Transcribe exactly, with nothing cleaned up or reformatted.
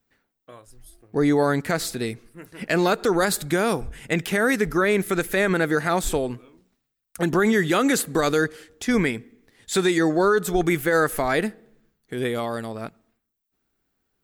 where you are in custody, and let the rest go, and carry the grain for the famine of your household. And bring your youngest brother to me, so that your words will be verified," who they are and all that,